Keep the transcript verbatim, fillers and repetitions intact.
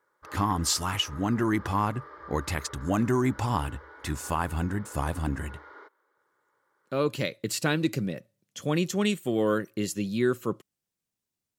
com slash WonderyPod or text WonderyPod to five hundred five hundred. Okay, it's time to commit. twenty twenty-four is the year for